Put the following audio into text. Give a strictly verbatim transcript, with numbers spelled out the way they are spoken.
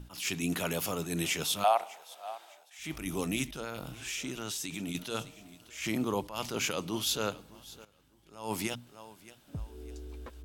ședinca fără de necesar, și prigonită, și răstignită, și îngropată și adusă la o viață